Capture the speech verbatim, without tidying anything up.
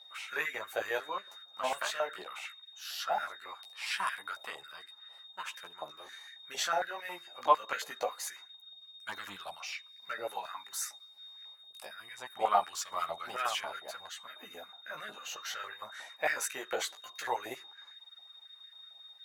Régen fehér volt, most fehér piros. Sárga. Sárga, tényleg. Most, hogy mondom. Mi sárga még? A budapesti taxi. Meg a villamos. Meg a volánbusz. Tényleg ezek volánbusz a válogatja sárga. Most már. Igen, nagyon sok sárga van. Ehhez képest a troli